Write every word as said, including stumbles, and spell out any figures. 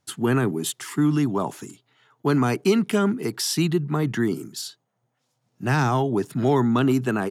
when I was truly wealthy, when my income exceeded my dreams. Now, with more money than I